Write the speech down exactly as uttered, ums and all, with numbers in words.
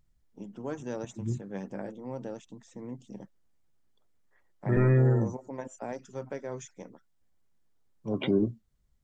E duas delas têm que Uhum. ser verdade e uma delas tem que ser mentira. Aí eu vou, eu Hum, vou começar e tu vai pegar o esquema, tá ok. bom?